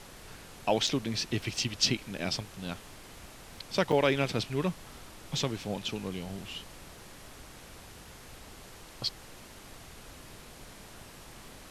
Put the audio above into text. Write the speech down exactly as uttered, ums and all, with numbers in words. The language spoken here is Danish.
afslutningseffektiviteten er, som den er. Så går der enoghalvtreds minutter, og så er vi foran to nul i Aarhus.